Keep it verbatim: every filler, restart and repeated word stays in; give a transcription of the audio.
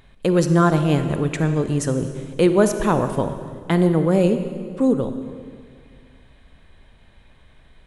It was not a hand that would tremble easily. It was powerful, and in a way, brutal.